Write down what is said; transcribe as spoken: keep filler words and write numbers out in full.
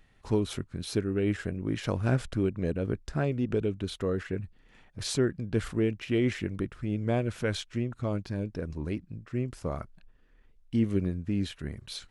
closer consideration, we shall have to admit of a tiny bit of distortion, a certain differentiation between manifest dream content and latent dream thought, even in these dreams.